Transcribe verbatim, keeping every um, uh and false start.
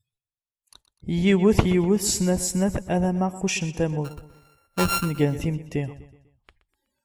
Yiwet yiwet, snat snat, alamma quccen tamurt, ur tengan timetti.